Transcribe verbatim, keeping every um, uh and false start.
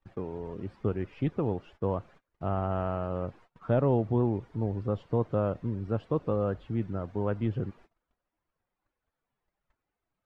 эту историю считывал, что а, Хэроу был, ну, за что-то, за что-то, очевидно, был обижен